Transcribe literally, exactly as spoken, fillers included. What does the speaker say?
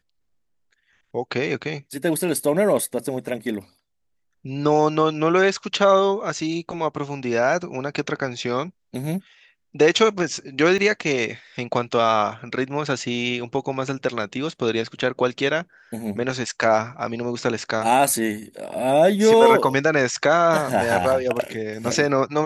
Ok, ok. ¿Sí te gusta el stoner o estás muy tranquilo? No, no, no lo he escuchado así como a profundidad, una que otra canción. Ujú. De hecho, pues yo diría que en cuanto a ritmos así un poco más alternativos, podría escuchar cualquiera, Ujú. menos ska. A mí no me gusta el ska. Ah, sí. Ah, Si me yo. recomiendan ska, me da rabia porque, no sé, no, no